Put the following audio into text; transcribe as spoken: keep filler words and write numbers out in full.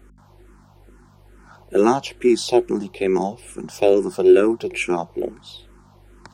A large piece suddenly came off and fell with a load and sharp noise.